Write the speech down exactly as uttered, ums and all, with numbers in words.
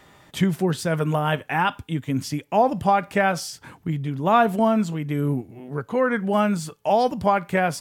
two forty-seven Live app. You can see all the podcasts. We do live ones. We do recorded ones. All the podcasts